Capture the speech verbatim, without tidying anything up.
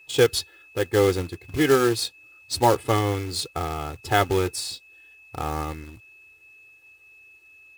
chips that goes into computers, smartphones, uh, tablets, um,